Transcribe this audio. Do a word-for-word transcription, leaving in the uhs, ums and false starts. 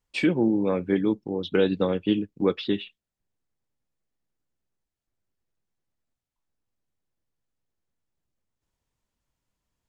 Voiture ou un vélo pour se balader dans la ville ou à pied?